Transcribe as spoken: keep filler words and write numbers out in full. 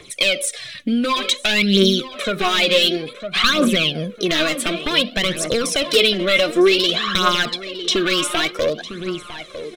It's not only providing housing, you know, at some point, but it's also getting rid of really hard to recycle